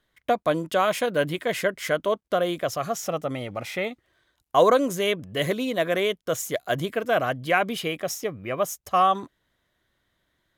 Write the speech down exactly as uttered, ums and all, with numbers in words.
अष्टपञ्चाशदधिकषड्शतोत्तरैकसहस्रतमे वर्षे औरङ्गजेब् देहलीनगरे तस्य अधिकृतराज्याभिषेकस्य व्यवस्थाम्